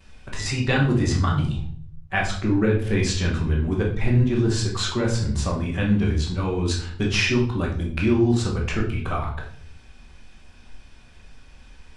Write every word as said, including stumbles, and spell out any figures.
"What has he done with his money?" asked a red-faced gentleman with a pendulous excrescence on the end of his nose that shook like the gills of a turkey-cock.